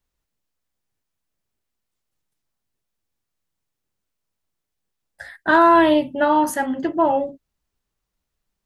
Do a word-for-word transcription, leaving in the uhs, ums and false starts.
Ai, nossa, é muito bom.